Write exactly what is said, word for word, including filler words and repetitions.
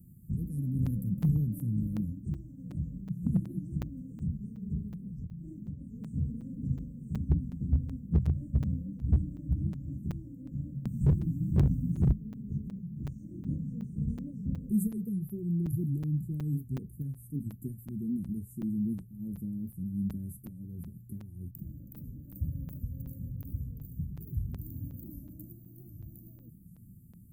They gotta be like a plug somewhere. He said he don't fall in love with lone players, but Preston has definitely done that this season with Alvaro Fernandez. Gotta love that guy.